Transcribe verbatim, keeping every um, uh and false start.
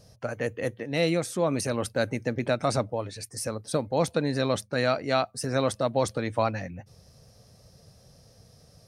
että et, et, ne ei ole Suomi-selostajat, niiden pitää tasapuolisesti selostaa. Se on Bostonin selostaja ja se selostaa Bostonin faneille.